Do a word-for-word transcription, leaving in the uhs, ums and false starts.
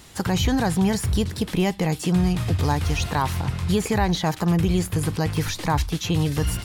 Сокращен размер скидки при оперативной уплате штрафа. Если раньше автомобилисты, заплатив штраф в течение двадцати